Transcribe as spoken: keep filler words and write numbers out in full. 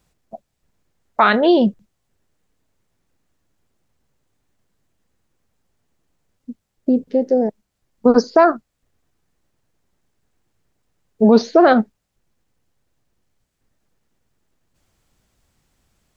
पानी। पीते तो है। गुस्सा। गुस्सा।